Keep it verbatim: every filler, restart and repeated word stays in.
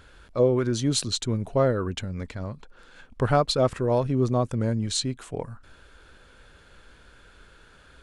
"Oh, it is useless to inquire," returned the Count. "Perhaps, after all, he was not the man you seek for."